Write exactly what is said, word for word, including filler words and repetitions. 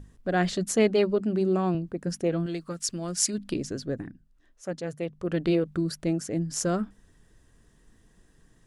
But I should say they wouldn't be long because they'd only got small suitcases with them, such as they'd put a day or two's things in, sir.